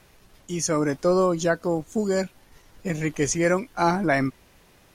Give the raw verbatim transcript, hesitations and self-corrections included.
y sobre todo Jakob Fugger enriquecieron a la empresa.